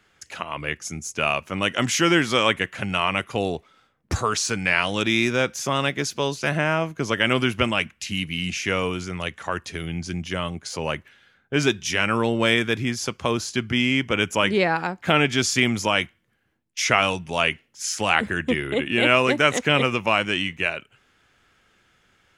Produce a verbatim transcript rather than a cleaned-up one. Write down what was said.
comics and stuff. And like, I'm sure there's a, like a canonical personality that Sonic is supposed to have. Because like, I know there's been like T V shows and like cartoons and junk. So like, there's a general way that he's supposed to be, but it's like, yeah, kind of just seems like childlike slacker dude, you know, like that's kind of the vibe that you get.